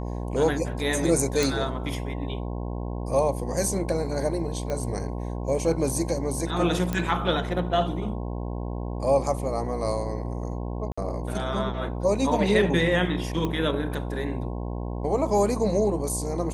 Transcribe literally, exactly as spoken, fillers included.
اللي هو انا بيحكي سيره جامد، انا ذاتيه. مفيش مني. اه، فبحس ان كان الاغاني ماليش لازمه يعني. هو شويه مزيكا مزيكا لا ولا كوميدي. شفت الحفله الاخيره بتاعته دي؟ اه، الحفله اللي عملها آه، آه، في هو آه، هو ليه هو بيحب جمهوره. يعمل شو كده ويركب ترند. بقول لك هو ليه جمهوره، بس انا